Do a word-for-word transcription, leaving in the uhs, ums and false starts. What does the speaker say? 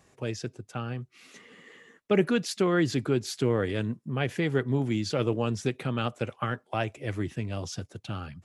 place at the time. But a good story is a good story. And my favorite movies are the ones that come out that aren't like everything else at the time.